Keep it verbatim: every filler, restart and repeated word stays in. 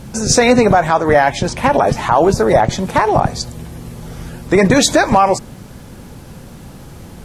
It doesn't say anything about how the reaction is catalyzed. How is the reaction catalyzed? The induced fit model